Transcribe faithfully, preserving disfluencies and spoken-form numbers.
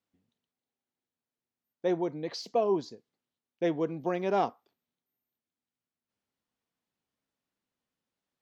They wouldn't expose it. They wouldn't bring it up.